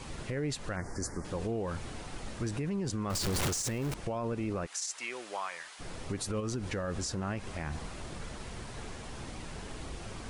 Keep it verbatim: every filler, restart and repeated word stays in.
Harry's practice with the oar was giving his muscles the same quality like steel wire, which those of Jarvis and Ike had.